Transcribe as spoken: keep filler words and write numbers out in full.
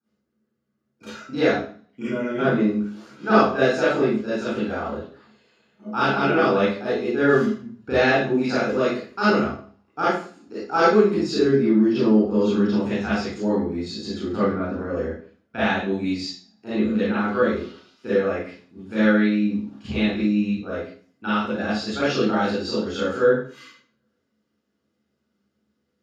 Yeah. You know what I I mean? mean, no, that's definitely that's definitely valid. I I don't know, like, I eh, there are bad movies out there like, I don't know. I've eh, I wouldn't consider the original those original Fantastic Four movies, since we were talking about them earlier, bad movies. Anyway, they're not great. They're, like, very campy, like, not the best, especially Rise of the Silver Surfer.